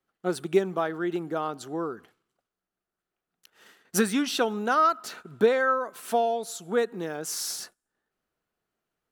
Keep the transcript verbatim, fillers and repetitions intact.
Let's begin by reading God's word. It says, "You shall not bear false witness